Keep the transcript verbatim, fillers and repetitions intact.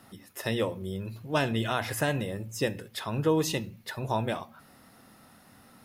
曾有明万历二十三年建的常州县城隍庙。